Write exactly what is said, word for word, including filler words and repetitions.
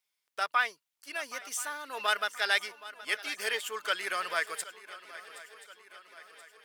तपाई किन यति सानो मर्मतका लागि यति धेरै शुल्क लिइरहनु भएको छ?